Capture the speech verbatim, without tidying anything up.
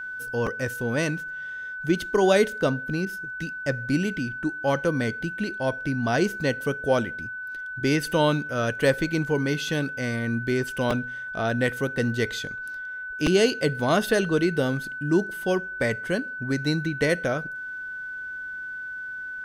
or S O Ns, which provides companies the ability to automatically optimize network quality based on uh, traffic information and based on uh, network congestion. A I advanced algorithms look for patterns within the data